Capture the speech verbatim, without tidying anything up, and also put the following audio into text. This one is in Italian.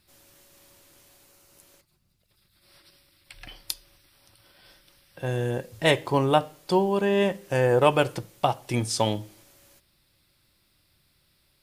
Eh, è con l'attore eh, Robert Pattinson.